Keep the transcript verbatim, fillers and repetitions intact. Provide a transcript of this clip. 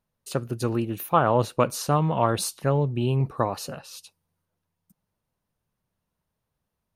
Most of the deleted files, but some are still being processed.